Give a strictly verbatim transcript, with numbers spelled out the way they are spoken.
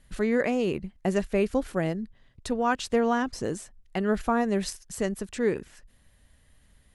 for your aid as a faithful friend to watch their lapses and refine their sense of truth.